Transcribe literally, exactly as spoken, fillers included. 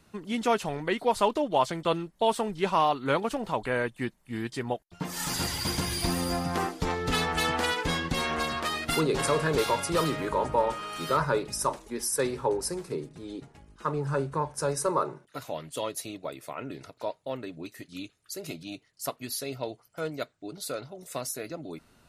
現在從美國首都華盛頓播送以下兩個鐘頭嘅粵語節目。歡迎收聽美國之音粵語廣播。而家係十月四號星期二，下面係國際新聞。北韓再次違反聯合國安理會決議，星期二十月四號向日本上空發射一枚